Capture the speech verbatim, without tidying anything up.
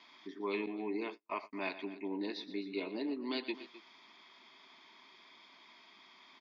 Yezwar wurrif ɣef Meɛtub Lwennas mi lliɣ d anelmad deg ugdud.